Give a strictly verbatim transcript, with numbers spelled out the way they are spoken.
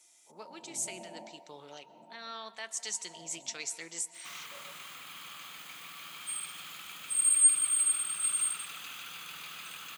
What would you say to the people who are like, no, that's just an easy choice? They're just...